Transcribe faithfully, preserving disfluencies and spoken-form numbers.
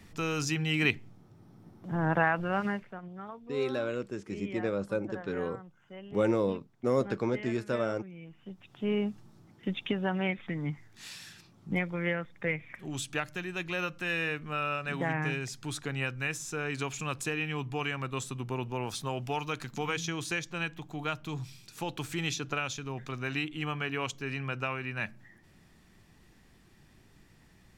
zimní igry. Radovame sa mnogo. Sí, la verdad es que sí tiene bastante, pero bueno, no, te comento, yo estaba... Всички, всички замесени. Неговия успех. Успяхте ли да гледате а, неговите да. спускания днес? Изобщо на целия ни отбор имаме доста добър отбор в сноуборда. Какво беше усещането, когато фотофиниша трябваше да определи имаме ли още един медал или не?